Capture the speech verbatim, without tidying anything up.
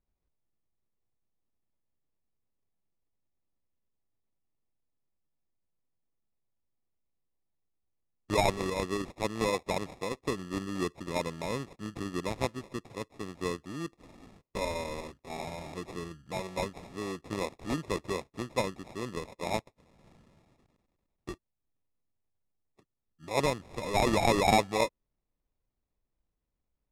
Ja, also, also ich kann mir das gar nicht vorstellen, wenn du jetzt gerade meinst, wie viel gedacht hat, ist das trotzdem sehr gut. Da, da, also, man, man, für das Kind, das klingt eigentlich schön, sehr stark. Na dann, ja, ja, ja, ja.